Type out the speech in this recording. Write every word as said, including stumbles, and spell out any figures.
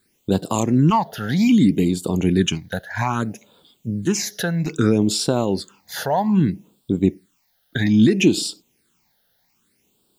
that are not really based on religion, that had distanced themselves from the religious